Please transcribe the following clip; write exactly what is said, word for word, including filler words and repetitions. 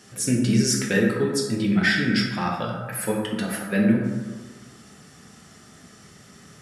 Übersetzen dieses Quellcodes in die Maschinensprache erfolgt unter Verwendung